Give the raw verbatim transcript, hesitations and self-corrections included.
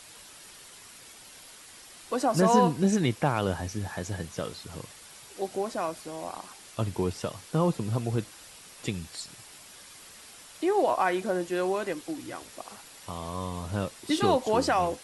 我小时候那是那是你大了还是还是很小的时候？我国小的时候啊。哦，你国小，那为什么他们会禁止？因为我阿姨可能觉得我有点不一样吧。哦，还有其实我国小